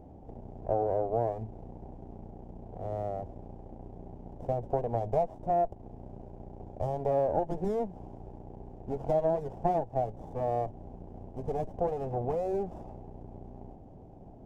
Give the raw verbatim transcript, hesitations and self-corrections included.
or, or one. Uh, transported my desktop, and uh, over here you've got all your file types. Uh, you can export it as a WAV,